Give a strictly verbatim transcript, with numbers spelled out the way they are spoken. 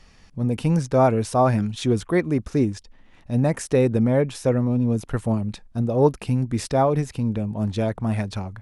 When the king's daughter saw him, she was greatly pleased, and next day the marriage ceremony was performed, and the old king bestowed his kingdom on Jack my Hedgehog.